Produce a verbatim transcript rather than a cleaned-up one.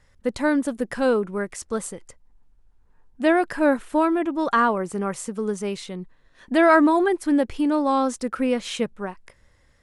The terms of the code were explicit. There occur formidable hours in our civilization. There are moments when the penal laws decree a shipwreck.